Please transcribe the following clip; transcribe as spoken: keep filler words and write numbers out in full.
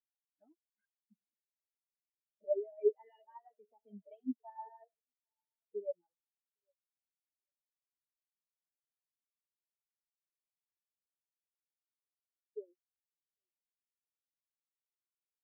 ¿no? Rollo ahí alargadas que se hacen trenzas y demás. Sí,